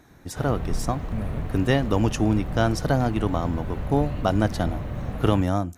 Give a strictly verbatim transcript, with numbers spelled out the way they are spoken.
살아갔겠어? 네. 근데 너무 좋으니까 사랑하기로 마음먹었고 만났잖아. 그러면